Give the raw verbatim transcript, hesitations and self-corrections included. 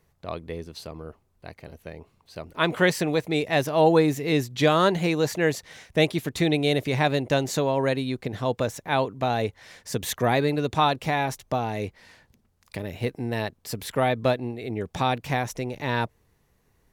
dog days of summer, that kind of thing. So I'm Chris, and with me, as always, is John. Hey, listeners, thank you for tuning in. If you haven't done so already, you can help us out by subscribing to the podcast, by kind of hitting that subscribe button in your podcasting app.